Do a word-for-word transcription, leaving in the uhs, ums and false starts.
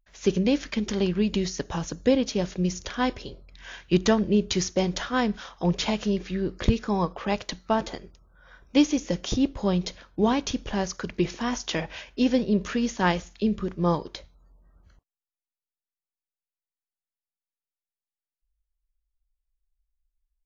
significantly reduce the possibility of mistyping. You don't need to spend time on checking if you click on a correct button. This is the key point why T plus could be faster even in precise input mode.